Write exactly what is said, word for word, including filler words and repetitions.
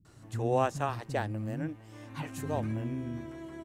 좋아서 하지 않으면은 할 수가 없는